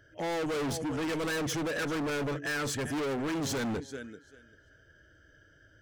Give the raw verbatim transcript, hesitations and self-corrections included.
Always give an answer to every man that asketh you a reason.